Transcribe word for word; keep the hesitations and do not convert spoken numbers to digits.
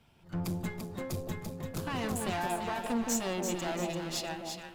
Hi, I'm Sarah. Welcome to the Diary Show.